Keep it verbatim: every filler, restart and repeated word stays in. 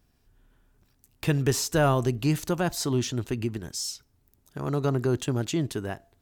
can bestow the gift of absolution and forgiveness. And we're not going to go too much into that.